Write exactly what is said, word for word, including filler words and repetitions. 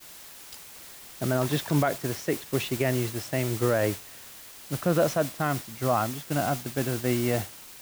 And then I'll just come back to the sixth brush again, use the same grey. Because that's had time to dry, I'm just going to add a bit of the uh,